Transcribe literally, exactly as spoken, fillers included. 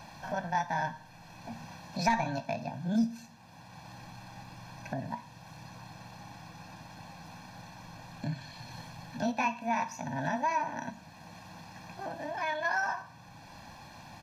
Kurwa to żaden nie powiedział. Nic. Kurwa. I tak zawsze, no no za... Kurwa no...